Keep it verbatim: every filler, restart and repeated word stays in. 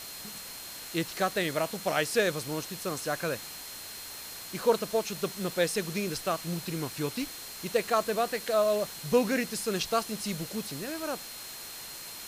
И е ти казвате ми, брато, прави се, възможностите са навсякъде. И хората почват да, на петдесет години да стават мутри мафиоти и те казват, бате, българите са нещастници и бокуци. Не бе, брат.